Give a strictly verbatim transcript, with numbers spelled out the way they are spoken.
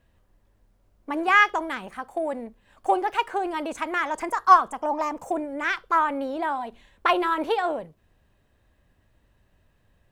มันยากตรงไหนคะคุณคุณก็แค่คืนเงินดิฉันมาแล้วฉันจะออกจากโรงแรมคุณณตอนนี้เลยไปนอนที่อื่น